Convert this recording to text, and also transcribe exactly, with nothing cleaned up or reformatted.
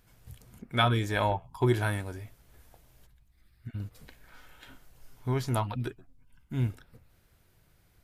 나도 이제 어 거기를 다니는 거지. 음. 그게 훨씬 나은 건데. 음.